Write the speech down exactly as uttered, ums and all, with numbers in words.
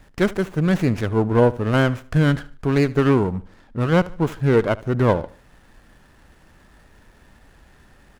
Just as the messenger who brought the lambs turned to leave the room, a rap was heard at the door.